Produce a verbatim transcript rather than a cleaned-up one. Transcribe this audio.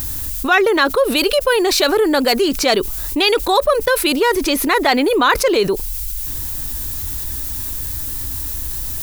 వాళ్ళు నాకు విరిగిపోయిన షవరున్న గది ఇచ్చారు. నేను కోపంతో ఫిర్యాదు చేసినా దానిని మార్చలేదు.